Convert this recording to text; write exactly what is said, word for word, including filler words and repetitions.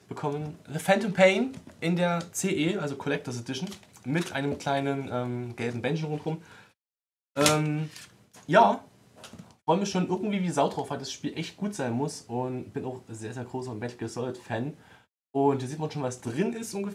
bekommen The Phantom Pain in der C E, also Collectors Edition, mit einem kleinen ähm, gelben Bändchen rundherum. Ähm, ja, freue mich schon irgendwie wie Sau drauf, weil das Spiel echt gut sein muss und bin auch sehr, sehr großer Metal Gear Solid Fan. Und hier sieht man schon, was drin ist ungefähr.